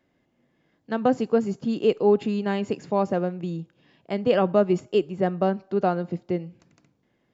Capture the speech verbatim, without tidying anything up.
number sequence is T eight O three nine six four seven V and date of birth is eight December two thousand fifteen